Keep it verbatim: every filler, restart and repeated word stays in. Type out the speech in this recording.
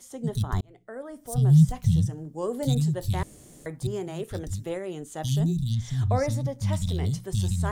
signify an early form of sexism woven into the fabric of our D N A from its very inception? Or is it a testament to the society